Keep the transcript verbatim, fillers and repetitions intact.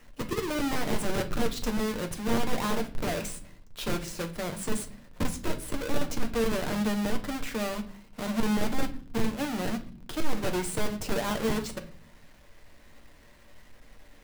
If you mean that as a reproach to me, it's really out of place, chafed Sir Francis, who spits an ill-temper were under no control, and who never, when in them, cared what he said to outrage the